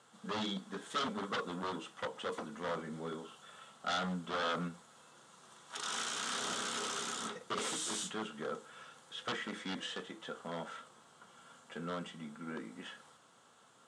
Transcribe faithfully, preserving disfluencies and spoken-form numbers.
The, the front, we've got the wheels propped up, the driving wheels, and um, if it does go, especially if you set it to half, to ninety degrees,